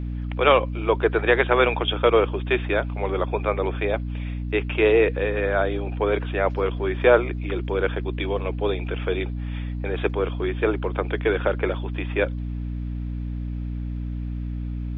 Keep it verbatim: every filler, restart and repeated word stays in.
Bueno, lo que tendría que saber un consejero de justicia, como el de la Junta de Andalucía, es que eh, hay un poder que se llama Poder Judicial y el Poder Ejecutivo no puede interferir en ese Poder Judicial y por tanto hay que dejar que la justicia